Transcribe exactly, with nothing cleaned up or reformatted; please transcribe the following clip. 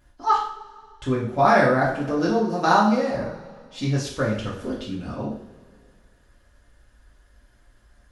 "Ah, to inquire after the little La Valliere. She has sprained her foot, you know."